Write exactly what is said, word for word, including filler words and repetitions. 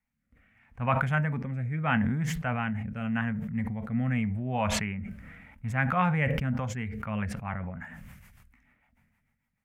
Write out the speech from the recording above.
Tai vaikka sä näet jonkun tämmöisen hyvän ystävän, jota on nähnyt niin kuin vaikka moniin vuosiin, niin sehän kahvihetki on tosi kallisarvoinen.